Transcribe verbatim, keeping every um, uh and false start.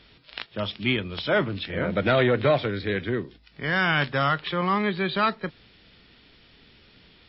Just me and the servants here. Yeah, but now your daughter's here, too. Yeah, Doc, so long as this octopus...